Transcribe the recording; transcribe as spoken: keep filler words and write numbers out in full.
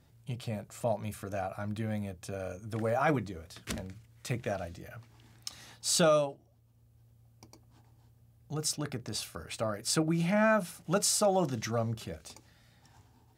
you can't fault me for that. I'm doing it uh, the way I would do it, and take that idea. So let's look at this first. All right, so we have, let's solo the drum kit.